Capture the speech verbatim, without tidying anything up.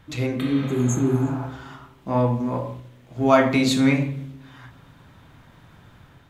Thank you, thank you, uh, who are teach me